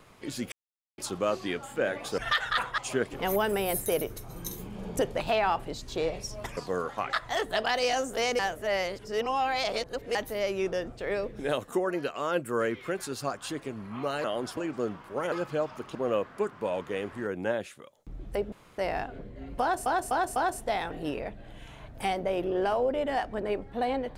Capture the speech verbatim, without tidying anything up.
It's about the effects of chicken. And one man said it took the hair off his chest. Somebody else said it. I said, I tell you the truth. Now, according to Andre, Prince's Hot Chicken might on Cleveland Browns have helped the win a football game here in Nashville. They their bus, bus, bus, bus down here, and they loaded up when they were playing the